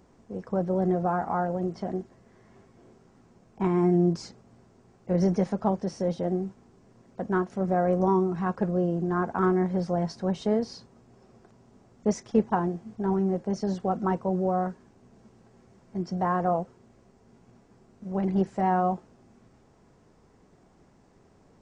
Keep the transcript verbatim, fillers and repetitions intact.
the equivalent of our Arlington. And it was a difficult decision, but not for very long. How could we not honor his last wishes? This kippah, knowing that this is what Michael wore into battle when he fell,